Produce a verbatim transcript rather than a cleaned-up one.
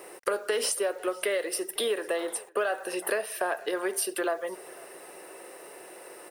Protestijad blokeerisid kiirteid, põletasid rehve ja võtsid üle bensini.